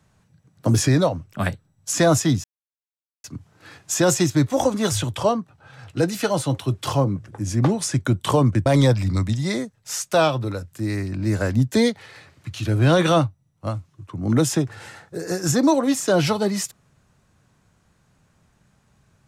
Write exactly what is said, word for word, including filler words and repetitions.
Non mais c'est énorme. Ouais. C'est un séisme. C'est un séisme. Mais pour revenir sur Trump, la différence entre Trump et Zemmour, c'est que Trump est magnat de l'immobilier, star de la télé-réalité, puis qu'il avait un grain. Hein, tout le monde le sait. Zemmour, lui, c'est un journaliste